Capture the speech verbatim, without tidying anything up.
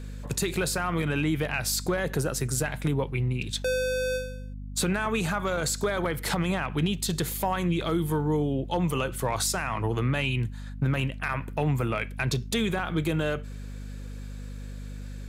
Particular sound, we're going to leave it as square because that's exactly what we need. So now we have a square wave coming out. We need to define the overall envelope for our sound, or the main, the main amp envelope. And to do that, we're going to